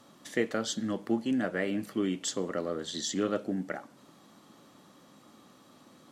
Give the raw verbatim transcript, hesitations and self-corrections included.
fetes no puguin haver influït sobre la decisió de comprar.